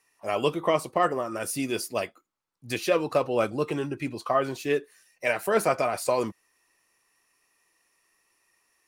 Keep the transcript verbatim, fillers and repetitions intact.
And I look across the parking lot and I see this like disheveled couple like looking into people's cars and shit. And at first I thought I saw them.